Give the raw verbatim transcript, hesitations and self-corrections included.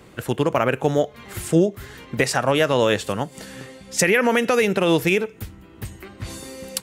el futuro para ver cómo Fu desarrolla todo esto, ¿no? Sería el momento de introducir